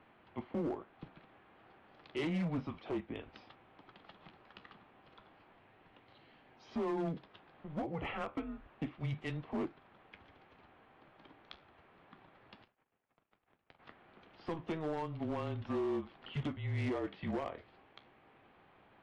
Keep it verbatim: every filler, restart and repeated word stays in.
before. A was of type int. So what would happen if we input something along the lines of Q W E R T Y?